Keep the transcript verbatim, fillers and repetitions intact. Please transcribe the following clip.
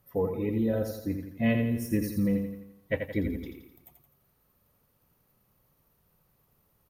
for areas with any seismic activity.